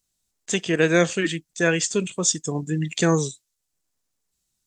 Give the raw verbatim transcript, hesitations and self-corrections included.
Tu sais que la dernière fois que j'ai écouté Ariston, je crois que c'était en deux mille quinze.